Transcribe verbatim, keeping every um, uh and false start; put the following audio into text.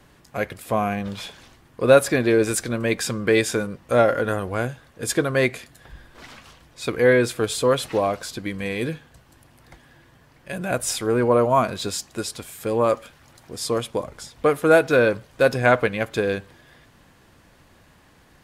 I could find. What that's going to do is it's going to make some basin. Uh, no, what? It's going to make some areas for source blocks to be made. And that's really what I want. Is just this to fill up with source blocks. But for that to that to happen, you have to